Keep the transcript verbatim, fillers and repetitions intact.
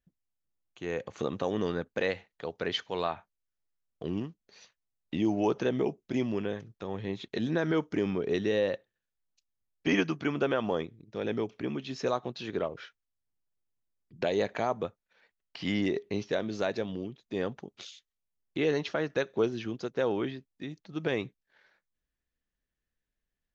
que é o Fundamental um não, né? Pré, que é o pré-escolar um. E o outro é meu primo, né? Então a gente. Ele não é meu primo, ele é filho do primo da minha mãe. Então ele é meu primo de sei lá quantos graus. Daí acaba que a gente tem amizade há muito tempo. E a gente faz até coisas juntos até hoje. E tudo bem.